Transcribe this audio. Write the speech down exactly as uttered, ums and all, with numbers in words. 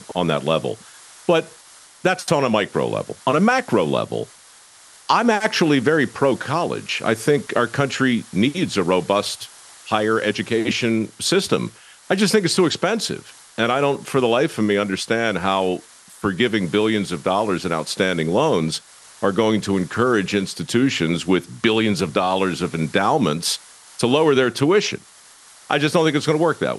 on that level. But that's on a micro level. On a macro level, I'm actually very pro-college. I think our country needs a robust higher education system. I just think it's too expensive. And I don't, for the life of me, understand how forgiving billions of dollars in outstanding loans are going to encourage institutions with billions of dollars of endowments to lower their tuition. I just don't think it's going to work that way.